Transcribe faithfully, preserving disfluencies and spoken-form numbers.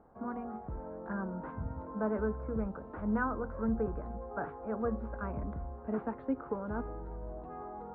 morning, um, but it was too wrinkly, and now it looks wrinkly again, but it was just ironed, but it's actually cool enough